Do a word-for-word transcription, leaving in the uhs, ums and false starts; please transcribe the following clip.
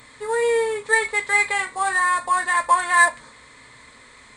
因为这些这件破啦破啦破啦。